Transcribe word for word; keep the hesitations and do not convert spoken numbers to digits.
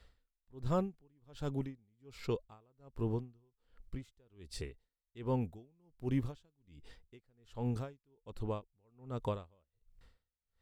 প্রধান পরিভাষাগুলির নিজস্ব আলাদা প্রবন্ধ পৃষ্ঠা রয়েছে এবং গৌণ পরিভাষাগুলি এখানে সংজ্ঞায়িত অথবা বর্ণনা করা হয়।